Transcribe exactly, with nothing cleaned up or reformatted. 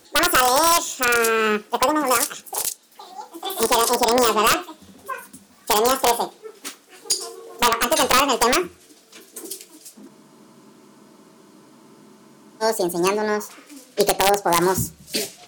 Vamos a leer, uh, recordemos dónde vamos. En, Jere- en Jeremías, ¿verdad? Jeremías trece. Bueno, antes de entrar en el tema, y enseñándonos y que todos podamos